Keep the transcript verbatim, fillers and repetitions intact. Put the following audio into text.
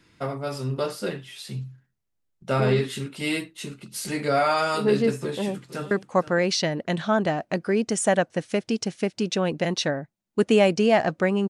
Tava vazando bastante, sim. Daí Hum. eu tive que, tive que desligar, daí Regis- depois tive que tentar. Group Corporation and Honda agreed to set up the fifty to fifty joint venture, with the idea of bringing